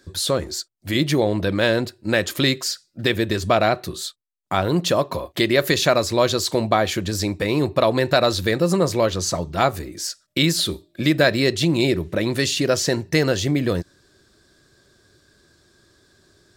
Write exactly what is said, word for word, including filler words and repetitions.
Opções: vídeo on demand, Netflix, D V Ds baratos. A Antioco queria fechar as lojas com baixo desempenho para aumentar as vendas nas lojas saudáveis. Isso lhe daria dinheiro para investir a centenas de milhões.